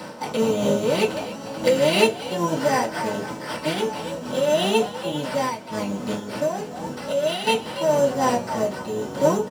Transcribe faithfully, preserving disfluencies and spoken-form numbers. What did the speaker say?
eight, eight twos are sixteen, eight threes are twenty-four, eight fours are thirty-two.